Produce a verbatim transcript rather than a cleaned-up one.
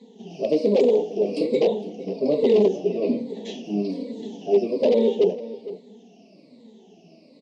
私も結構求めてるんですけど、うん、大丈夫かなと。